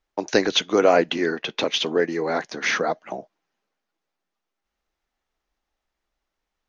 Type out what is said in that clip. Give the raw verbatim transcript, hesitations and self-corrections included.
I don't think it's a good idea to touch the radioactive shrapnel.